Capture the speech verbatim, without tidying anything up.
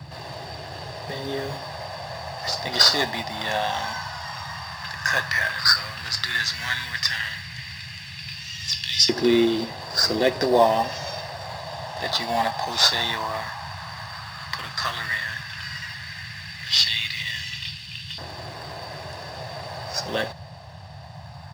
menu. I think it should be the, uh, the cut pattern. So let's do this one more time. It's basically select the wall that you want to poche or put a color in or shade in. Select